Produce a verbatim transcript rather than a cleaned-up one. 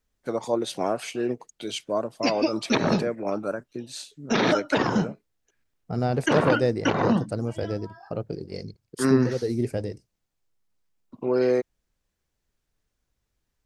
كده خالص، معرفش ليه ما كنتش بعرف اقعد امسك الكتاب واقعد اركز اذاكر وكده. انا عرفتها في اعدادي، يعني بدات اتعلمها في اعدادي الحركه دي، يعني الاسلوب امم ده بدا يجي لي في اعدادي.